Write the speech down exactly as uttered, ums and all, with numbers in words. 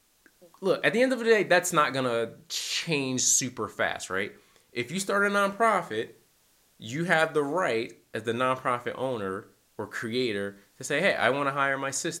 look, at the end of the day, that's not going to change super fast, right? If you start a nonprofit, you have the right as the nonprofit owner or creator to say, hey, I want to hire my sister.